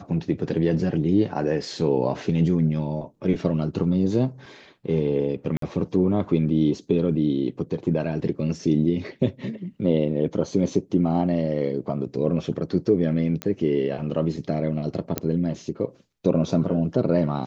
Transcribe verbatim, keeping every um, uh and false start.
appunto di poter viaggiare lì. Adesso a fine giugno rifarò un altro mese, eh, per mia fortuna, quindi spero di poterti dare altri consigli ne- nelle prossime settimane, quando torno, soprattutto ovviamente che andrò a visitare un'altra parte del Messico. Torno sempre a Monterrey, ma